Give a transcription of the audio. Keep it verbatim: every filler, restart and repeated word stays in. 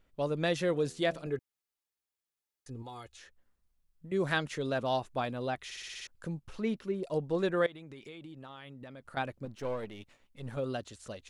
While the measure was yet under in March, New Hampshire led off by an election completely obliterating the eighty-nine Democratic majority in her legislature.